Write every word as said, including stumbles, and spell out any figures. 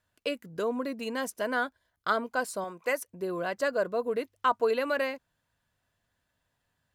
एक दमडी दिनासतना आमकां सोमतेच देवळाच्या गर्भकुडींत आपयले मरे.